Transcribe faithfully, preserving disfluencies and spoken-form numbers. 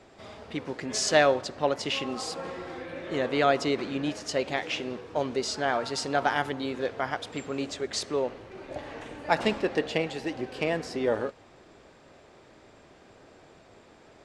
People can sell to politicians, you know, the idea that you need to take action on this now. Is this another avenue that perhaps people need to explore? I think that the changes that you can see are